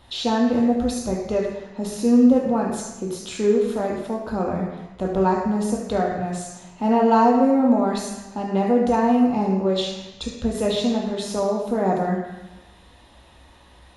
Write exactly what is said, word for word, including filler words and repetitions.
Shunned in the perspective, assumed at once its true frightful color, the blackness of darkness, and a lively remorse, a never-dying anguish, took possession of her soul forever.